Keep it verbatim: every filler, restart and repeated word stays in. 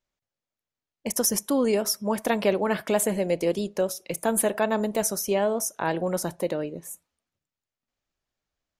Estos estudios muestran que algunas clases de meteoritos están cercanamente asociados a algunos asteroides.